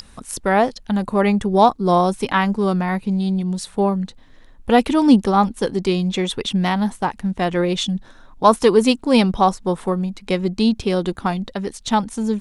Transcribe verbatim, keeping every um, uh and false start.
spread and according to what laws the Anglo-American Union was formed, but I could only glance at the dangers which menaced that confederation, whilst it was equally impossible for me to give a detailed account of its chances of